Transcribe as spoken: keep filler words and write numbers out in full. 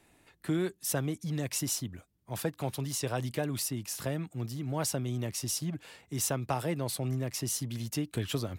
que ça m'est inaccessible. En fait, quand on dit c'est radical ou c'est extrême, on dit moi ça m'est inaccessible et ça me paraît dans son inaccessibilité quelque chose d'un